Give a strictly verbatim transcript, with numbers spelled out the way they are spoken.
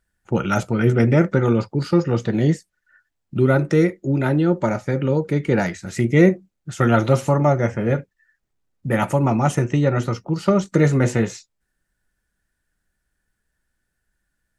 pues las podéis vender, pero los cursos los tenéis durante un año para hacer lo que queráis. Así que son las dos formas de acceder de la forma más sencilla a nuestros cursos. Tres meses